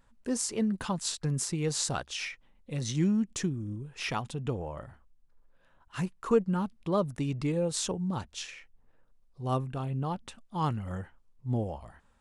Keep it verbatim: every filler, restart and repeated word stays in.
This inconstancy is such as you too shalt adore. I could not love thee, dear, so much, loved I not honour more.